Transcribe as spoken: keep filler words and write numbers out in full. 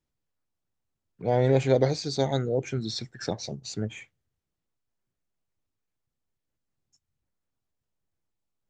يعني ماشي، لا بحس الصراحة ان اوبشنز السلتكس احسن، بس ماشي.